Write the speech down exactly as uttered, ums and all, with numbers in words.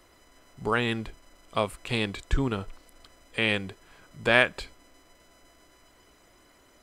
brand of canned tuna, and that